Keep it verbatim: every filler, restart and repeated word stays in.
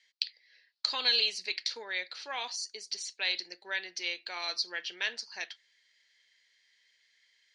Connolly's Victoria Cross is displayed in the Grenadier Guards Regimental Headquarters.